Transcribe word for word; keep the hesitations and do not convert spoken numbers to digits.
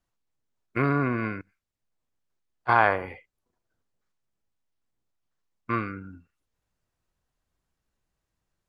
อืมใช่อืม